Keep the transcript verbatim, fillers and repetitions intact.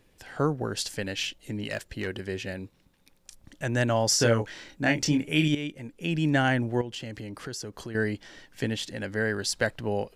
her worst finish in the F P O division. And then also so, nineteen eighty-eight and eighty-nine world champion Chris O'Cleary finished in a very respectable